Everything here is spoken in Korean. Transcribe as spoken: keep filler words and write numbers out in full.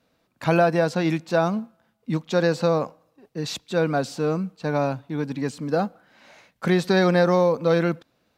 갈라디아서 일 장 육 절에서 십 절 말씀 제가 읽어드리겠습니다. 그리스도의 은혜로 너희를